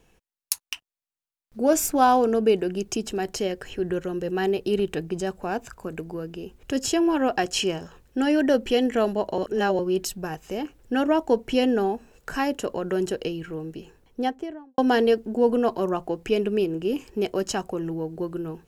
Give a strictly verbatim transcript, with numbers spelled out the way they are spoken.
Guoswao nobedo gi tich matek yudo rombe mane irito gi jakwath kod guogi. To chieng' moro achiel, noyudo pien rombo olawo wit bathe, norwako pienno kaeto odonjo ei rombi. Nyathi rombo mane guogno orwako piend min gi ne ochako luwo guogno.